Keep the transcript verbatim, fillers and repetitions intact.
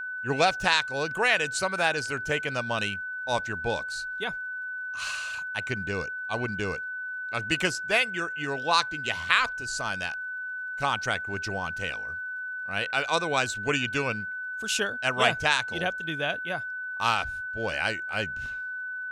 Your left tackle, and granted, some of that is they're taking the money off your books. Yeah. I couldn't do it. I wouldn't do it. Uh, because then you're you're locked in. You have to sign that contract with Jawaan Taylor, right? I, otherwise, what are you doing For sure. at right yeah. tackle? You'd have to do that, yeah. Ah, uh, boy, I, I